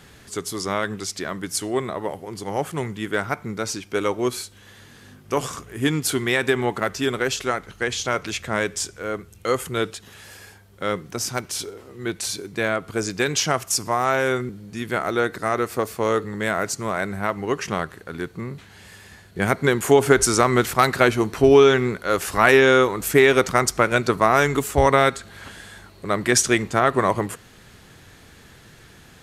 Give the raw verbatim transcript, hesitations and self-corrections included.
Dazu sagen, dass die Ambitionen, aber auch unsere Hoffnungen, die wir hatten, dass sich Belarus doch hin zu mehr Demokratie und Rechtsstaatlichkeit äh, öffnet, äh, das hat mit der Präsidentschaftswahl, die wir alle gerade verfolgen, mehr als nur einen herben Rückschlag erlitten. Wir hatten im Vorfeld zusammen mit Frankreich und Polen äh, freie und faire, transparente Wahlen gefordert. Und am gestrigen Tag und auch im